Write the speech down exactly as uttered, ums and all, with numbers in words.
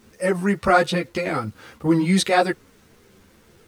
every project down. But when you use Gather